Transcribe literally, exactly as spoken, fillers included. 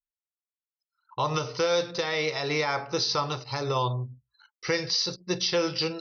On the third day Eliab the son of Helon, prince of the children